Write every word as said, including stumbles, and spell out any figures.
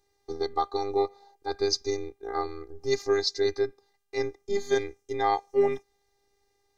the Bakongo that has been um, deforested, and even in our own